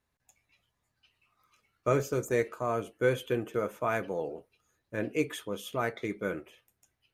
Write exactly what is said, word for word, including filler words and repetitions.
Both of their cars burst into a fireball, and Ickx was slightly burnt.